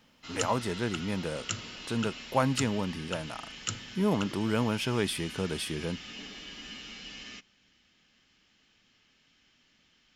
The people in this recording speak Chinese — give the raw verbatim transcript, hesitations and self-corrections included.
了解这里面的真的关键问题在哪。因为我们读人文社会学科的学生